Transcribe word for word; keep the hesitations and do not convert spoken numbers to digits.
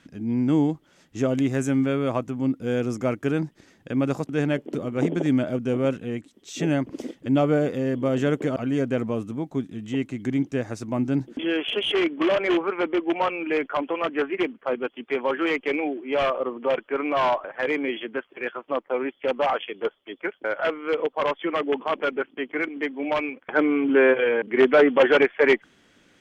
نو جالی هزم و هاتبون رزگار کردن ماده خواست هنگ آگاهی بدیم او دور چنه نابه باجارو که علیه در باز دبو که جیه که گرینگ ته حساباندن شش گلانی اوور و بگومان لکانتونا جزیره بتایبتی پیواجویه که نو یا رزگار کردن هرمی جدست رخصنا تروریست یا داعش دست بکر او اپراسیونا گوگهات دست بکرن بگومان هم لگریدای باجار سرک